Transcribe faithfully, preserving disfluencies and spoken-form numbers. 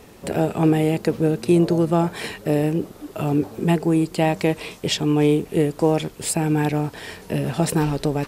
amelyekből kiindulva megújítják és a mai kor számára használhatóvá